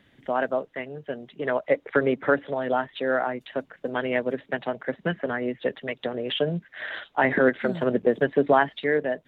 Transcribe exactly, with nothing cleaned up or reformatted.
thought about things. And, you know, it, for me personally, last year, I took the money I would have spent on Christmas and I used it to make donations. I heard from mm. some of the businesses last year that